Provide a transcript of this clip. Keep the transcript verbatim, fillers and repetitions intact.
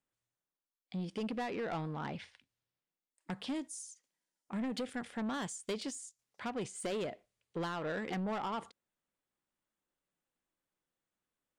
and you think about your own life, our kids are no different from us. They just probably say it louder and more often.